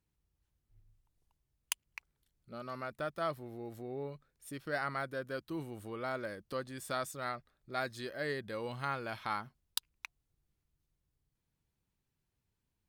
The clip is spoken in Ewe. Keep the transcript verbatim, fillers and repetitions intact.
Nɔnɔmetata vovovowo si ƒe amadede to vovo la le tɔdzisasra la dzi eye ɖewo hã le xa.